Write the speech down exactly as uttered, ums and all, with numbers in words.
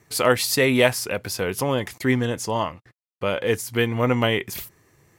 It's our Say Yes episode. It's only like three minutes long, but it's been one of my